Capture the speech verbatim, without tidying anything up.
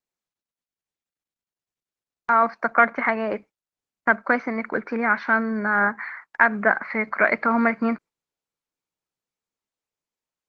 اه افتكرتي حاجات. طب كويس انك قلتيلي عشان آه، ابدأ في قراءتها هما الاتنين.